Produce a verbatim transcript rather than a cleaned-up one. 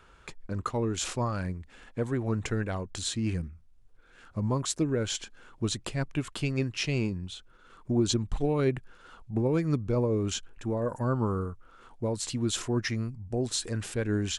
and colors flying, everyone turned out to see him. Amongst the rest was a captive king in chains, who was employed blowing the bellows to our armorer, whilst he was forging bolts and fetters